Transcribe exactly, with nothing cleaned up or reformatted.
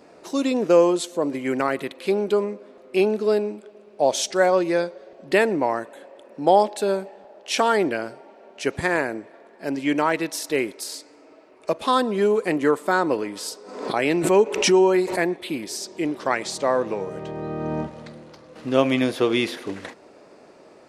including those from the United Kingdom, England, Australia, Denmark, Malta, China, Japan, and the United States. Upon you and your families, I invoke joy and peace in Christ our Lord. Dominus Vobiscum.